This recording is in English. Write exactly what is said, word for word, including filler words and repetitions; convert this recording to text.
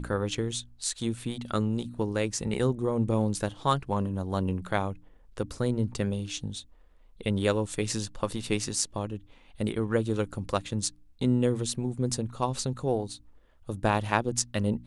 curvatures, skew feet, unequal legs, and ill-grown bones that haunt one in a London crowd, the plain intimations. In yellow faces, puffy faces spotted, and irregular complexions, in nervous movements and coughs and colds, of bad habits and in